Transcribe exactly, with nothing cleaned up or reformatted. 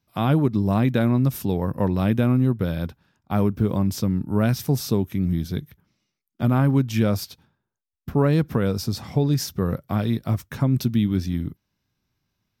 I would lie down on the floor or lie down on your bed. I would put on some restful soaking music, and I would just pray a prayer that says, Holy Spirit, I have come to be with you.